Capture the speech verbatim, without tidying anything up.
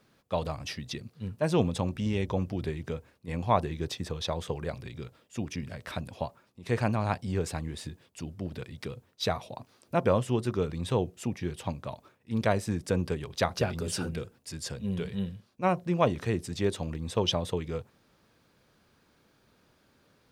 高档的区间、嗯、但是我们从 B A 公布的一个年化的一个汽车销售量的一个数据来看的话，你可以看到它一二三月是逐步的一个下滑，那表示说这个零售数据的创高应该是真的有价格因素的支撑、嗯、对、嗯，那另外也可以直接从零售销售一个